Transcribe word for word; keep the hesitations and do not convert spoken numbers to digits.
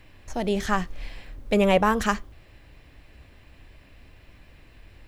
สวัสดีค่ะเป็นยังไงบ้างคะ